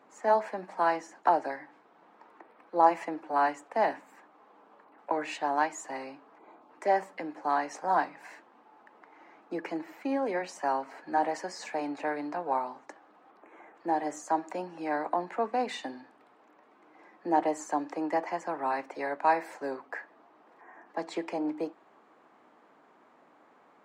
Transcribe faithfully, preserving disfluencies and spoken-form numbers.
Self implies other. Life implies death. Or shall I say, death implies life. You can feel yourself not as a stranger in the world, not as something here on probation, not as something that has arrived here by fluke, but you can be